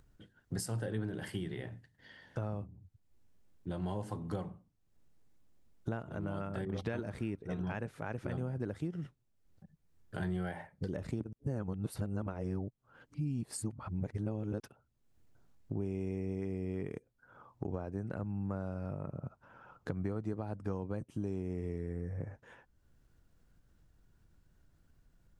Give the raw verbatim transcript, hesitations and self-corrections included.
بس هو تقريبا الاخير يعني. اه. لما هو فجره. لا لما انا وداه مش ده يوقف. الاخير، ال- لما عارف عارف انهي لما واحد الاخير. انهي واحد؟ الاخير ده والنسخه اللي أنا معاه كيف محمد اللي هو ولد و وبعدين اما كان بيقعد يبعت جوابات ل